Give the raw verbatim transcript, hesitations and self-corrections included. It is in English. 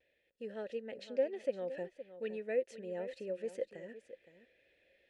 You hardly mentioned anything of her when you wrote to me after your visit there.